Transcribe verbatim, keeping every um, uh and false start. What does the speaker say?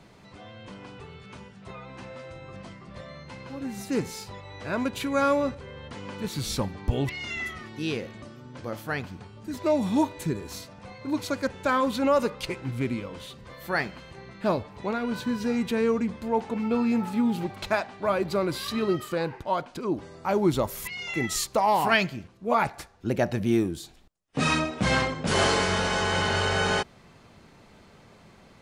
What is this? Amateur hour? This is some bullshit. Yeah, but Frankie, there's no hook to this. It looks like a thousand other kitten videos. Frank. Hell, when I was his age, I already broke a million views with Cat Rides on a Ceiling Fan Part two. I was a fucking star. Frankie. What? Look at the views.